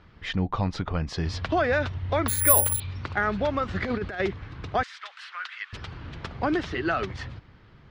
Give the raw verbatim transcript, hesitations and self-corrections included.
consequences. Hiya, I'm Scott, and one month ago today, I stopped smoking. I miss it loads.